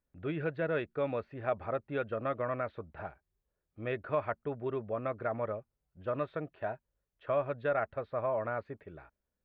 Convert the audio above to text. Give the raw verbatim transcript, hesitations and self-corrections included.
ଦୁଇ ହଜାର ଏକ ମସିହା ଭାରତୀୟ ଜନଗଣନା ସୁଦ୍ଧା ମେଘହାଟୁବୁରୁ ବନ ଗ୍ରାମର ଜନସଂଖ୍ୟା ଛଅ ହଜାର ଆଠଶହ ଅଣାଅଶୀ ଥିଲା।